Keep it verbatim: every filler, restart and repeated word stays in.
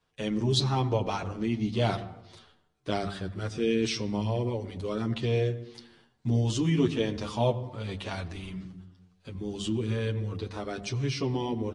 امروز هم با برنامه دیگر در خدمت شما و امیدوارم که موضوعی رو که انتخاب کردیم موضوع مورد توجه شما